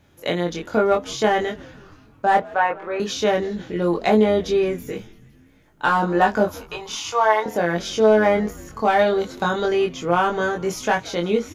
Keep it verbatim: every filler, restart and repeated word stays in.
energy, corruption, bad vibration, low energies, um, lack of insurance or assurance, quarrel with family, drama, distraction. You